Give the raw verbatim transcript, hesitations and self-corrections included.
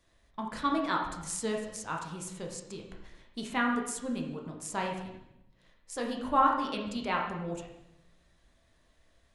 On coming up to the surface after his first dip, he found that swimming would not save him, so he quietly emptied out the water.